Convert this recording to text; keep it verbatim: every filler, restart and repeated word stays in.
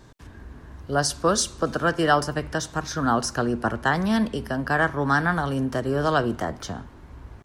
L'espòs pot retirar els efectes personals que li pertanyen i que encara romanen a l'interior de l'habitatge.